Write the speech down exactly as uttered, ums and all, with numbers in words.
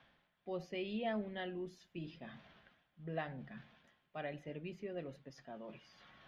Poseía una luz fija, blanca, para el servicio de los pescadores.